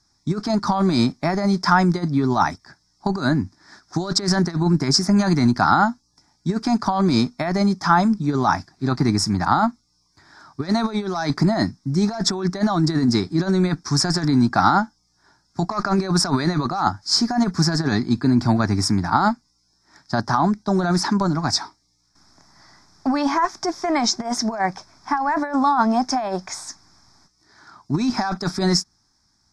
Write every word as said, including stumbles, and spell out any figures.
You can call me at any time that you like. 혹은 구어체에선 대부분 대시 생략이 되니까 You can call me at any time you like. 이렇게 되겠습니다. Whenever you like는 네가 좋을 때는 언제든지 이런 의미의 부사절이니까 복합관계부사 whenever가 시간의 부사절을 이끄는 경우가 되겠습니다. 자, 다음 동그라미 삼 번으로 가죠. We have to finish this work, however long it takes. We have to finish